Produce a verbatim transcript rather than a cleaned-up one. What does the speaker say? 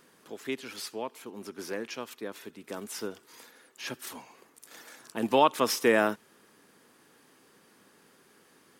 prophetisches Wort für unsere Gesellschaft, ja für die ganze Schöpfung. Ein Wort, was der